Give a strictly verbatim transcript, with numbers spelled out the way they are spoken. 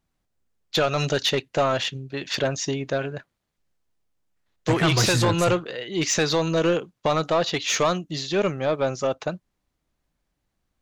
Canım da çekti ha, şimdi Fransa'ya giderdi. Bu Hakan ilk sezonları yoksa. ilk sezonları bana daha çek. Şu an izliyorum ya ben zaten.